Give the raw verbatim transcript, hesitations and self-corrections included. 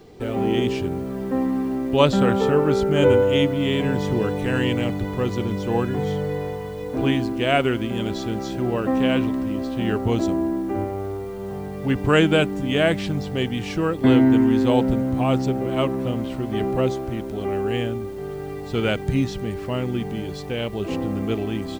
Retaliation. Bless our servicemen and aviators who are carrying out the President's orders. Please gather the innocents who are casualties to your bosom. We pray that the actions may be short-lived and result in positive outcomes for the oppressed people in Iran, so that peace may finally be established in the Middle East.